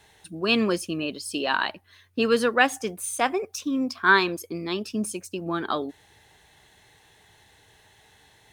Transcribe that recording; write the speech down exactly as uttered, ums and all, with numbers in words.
When was he made a C I? He was arrested seventeen times in nineteen sixty-one alone.